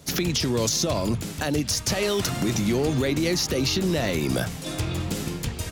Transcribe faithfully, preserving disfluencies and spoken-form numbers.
feature or song, and it's tailed with your radio station name.